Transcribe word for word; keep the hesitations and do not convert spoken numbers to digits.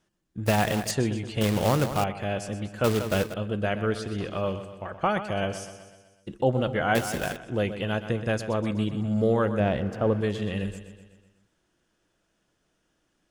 that until you came on the podcast, and because of that, of the diversity of our podcast, it opened up your eyes to that. Like, and I think that's why we need more of that in television and in